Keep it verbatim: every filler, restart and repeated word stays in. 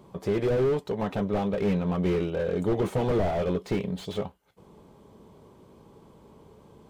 tidigare gjort, och man kan blanda in om man vill Google-formulär eller Teams och så.